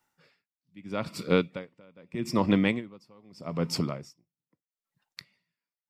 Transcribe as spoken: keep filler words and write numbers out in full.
Wie gesagt, äh, da, da, da gilt es noch eine Menge Überzeugungsarbeit zu leisten.